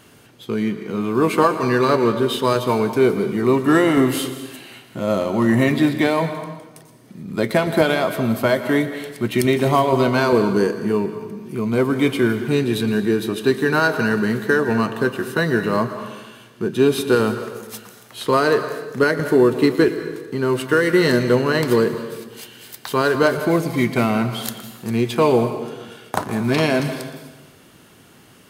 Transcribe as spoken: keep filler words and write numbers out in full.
So you, the real sharp one, you're liable to just slice all the way through it, but your little grooves uh, where your hinges go, they come cut out from the factory, but you need to hollow them out a little bit. You'll, you'll never get your hinges in there good, so stick your knife in there, being careful not to cut your fingers off, but just uh, slide it back and forth, keep it, you know, straight in, don't angle it. Slide it back and forth a few times in each hole, and then